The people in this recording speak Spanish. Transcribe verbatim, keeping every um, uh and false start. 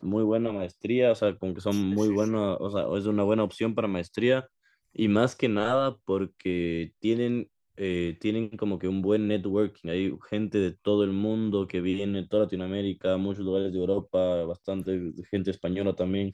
muy buena maestría, o sea, como que son Sí, muy sí, sí. buenos, o sea, es una buena opción para maestría y más que nada porque tienen, eh, tienen como que un buen networking, hay gente de todo el mundo que viene, toda Latinoamérica, muchos lugares de Europa, bastante gente española también.